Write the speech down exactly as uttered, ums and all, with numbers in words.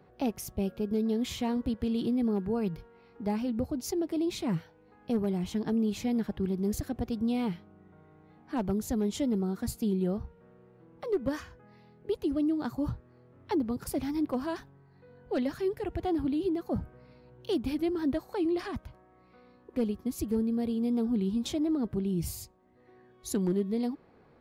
Expected na niyang siyang pipiliin ng mga board dahil bukod sa magaling siya, eh wala siyang amnesia na katulad ng sa kapatid niya. Habang sa mansyon ng mga Castillo, ano ba? Bitiwan niyong ako. Ano bang kasalanan ko ha? Wala kayong karapatan na hulihin ako. Eh dedemanda ko kayong lahat. Galit na sigaw ni Marina nang hulihin siya ng mga pulis. Sumunod na lang